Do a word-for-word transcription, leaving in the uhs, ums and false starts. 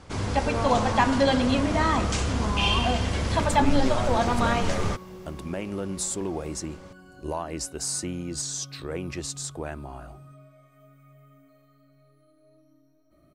จะไปตรวจประจำเดือนอย่างนี้ไม่ได้ถ้าประจำเดือนต้องตรวจอนามัย And mainland Sulawesi lies the sea's strangest square mile.